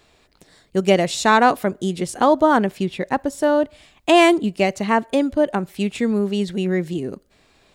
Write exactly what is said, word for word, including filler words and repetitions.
You'll get a shout out from Idris Elba on a future episode, and you get to have input on future movies we review.